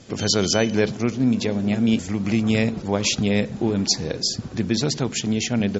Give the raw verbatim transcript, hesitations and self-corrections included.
Profesor Zeidler różnymi działaniami w Lublinie właśnie U M C S. Gdyby został przeniesiony do